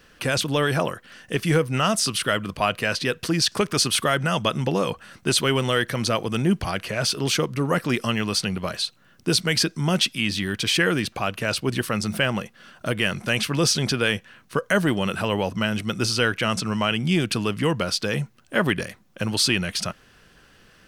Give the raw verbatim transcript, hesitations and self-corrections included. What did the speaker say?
Cast with Larry Heller. If you have not subscribed to the podcast yet, please click the subscribe now button below. This way, when Larry comes out with a new podcast, it'll show up directly on your listening device. This makes it much easier to share these podcasts with your friends and family. Again, thanks for listening today. For everyone at Heller Wealth Management, this is Eric Johnson reminding you to live your best day every day, and we'll see you next time.